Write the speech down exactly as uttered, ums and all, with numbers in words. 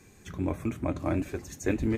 Ich komme auf fünf mal dreiundvierzig Zentimeter.